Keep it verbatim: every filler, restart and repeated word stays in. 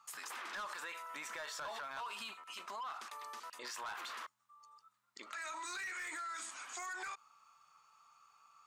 No, because they these guys started oh, showing up. Oh, he he blew up. He just left. He... I am leaving Earth for no.